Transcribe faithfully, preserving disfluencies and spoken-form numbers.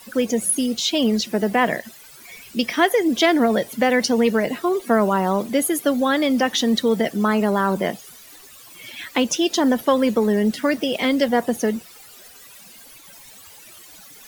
likely to see change for the better. Because in general it's better to labor at home for a while, this is the one induction tool that might allow this. I teach on the Foley balloon toward the end of episode